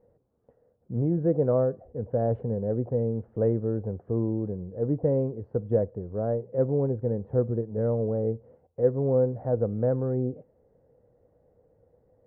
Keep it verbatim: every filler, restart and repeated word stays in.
music and art and fashion and everything, flavors and food and everything is subjective, right? Everyone is going to interpret it in their own way. Everyone has a memory